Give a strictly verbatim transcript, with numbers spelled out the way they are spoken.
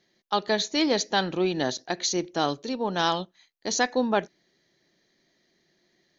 El castell està en ruïnes excepte el tribunal, que s'ha convertit